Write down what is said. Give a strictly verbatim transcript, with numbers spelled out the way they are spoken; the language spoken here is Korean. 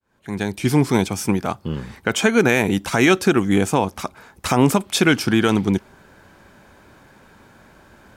굉장히 뒤숭숭해졌습니다. 음. 그러니까 최근에 이 다이어트를 위해서 다, 당 섭취를 줄이려는 분들이